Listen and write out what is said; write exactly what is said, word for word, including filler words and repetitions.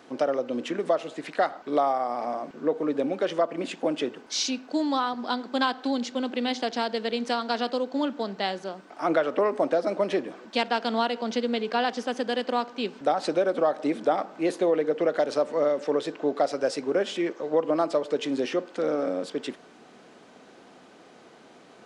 Mutarea la domiciliu va justifica la locul lui de muncă și va primi și concediu. Și cum până atunci, până primește acea adeverință, angajatorul cum îl pontează? Angajatorul pontează în concediu. Chiar dacă nu are concediu medical, acesta se dă retroactiv. Da, se dă retroactiv, da. Este o legătură care s-a folosit cu Casa de Asigurări și ordonanța o sută cincizeci și opt specifică.